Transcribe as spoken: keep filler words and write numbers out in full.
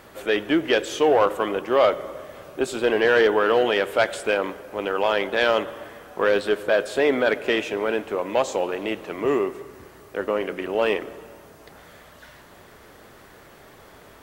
If they do get sore from the drug, this is in an area where it only affects them when they're lying down, whereas if that same medication went into a muscle they need to move, they're going to be lame.